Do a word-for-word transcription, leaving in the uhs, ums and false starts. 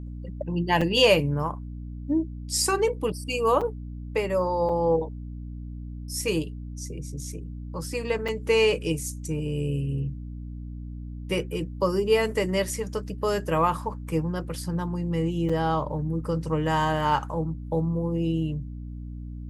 terminar bien, ¿no? Mm, Son impulsivos, pero sí, sí, sí, sí. Posiblemente este, te- eh, podrían tener cierto tipo de trabajos que una persona muy medida o muy controlada o, o muy